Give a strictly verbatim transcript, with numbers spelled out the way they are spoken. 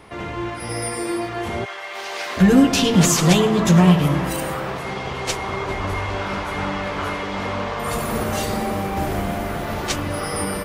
Blue team has slain the dragon.